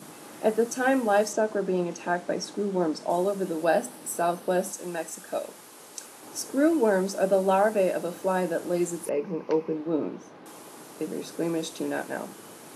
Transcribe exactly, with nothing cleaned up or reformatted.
At the time, livestock were being attacked by screwworms all over the west, southwest, and Mexico. Screwworms are the larvae of a fly that lays its eggs in open wounds. If you're squeamish, tune out now.